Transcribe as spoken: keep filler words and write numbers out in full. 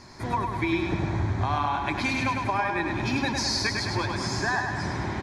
Four feet, uh, occasional five and even six foot sets.